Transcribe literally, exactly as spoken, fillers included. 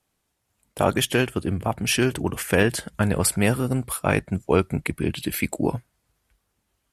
Dargestellt wird im Wappenschild oder Feld eine aus mehreren breiten Wolken gebildete Figur.